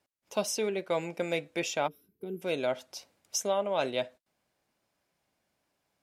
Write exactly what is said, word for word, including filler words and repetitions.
Tásúil agam go mbeidh Bisseach gan Mhoileart, Slán Bhaile.